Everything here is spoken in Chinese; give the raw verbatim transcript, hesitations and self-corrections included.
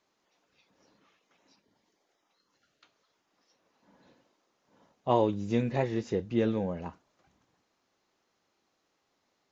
哦，已经开始写毕业论文了。